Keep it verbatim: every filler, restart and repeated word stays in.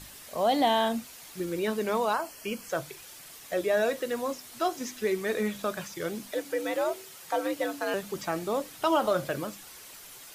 Hola. Bienvenidos de nuevo a Pizza Fit. El día de hoy tenemos dos disclaimers en esta ocasión. El primero, tal vez ya lo estarán escuchando, estamos las dos enfermas.